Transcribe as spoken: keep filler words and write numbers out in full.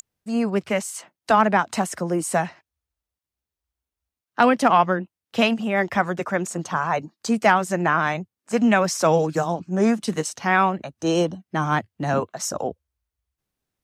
you with this thought about Tuscaloosa. I went to Auburn, came here and covered the Crimson Tide, two thousand nine. Didn't know a soul, y'all. Moved to this town and did not know a soul.